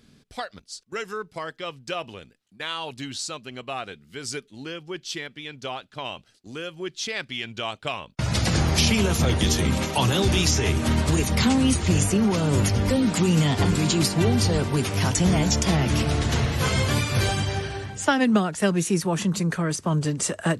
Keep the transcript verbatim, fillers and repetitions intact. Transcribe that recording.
Apartments, River Park of Dublin. Now do something about it. Visit live with champion dot com. live with champion dot com. Sheila Fogarty on L B C. With Currys P C World. Go greener and reduce water with cutting-edge tech. Simon Marks, L B C's Washington correspondent. Uh,